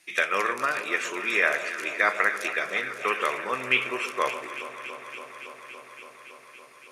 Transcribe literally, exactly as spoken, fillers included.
enorme i assolia explicar pràcticament tot el món microscòpic.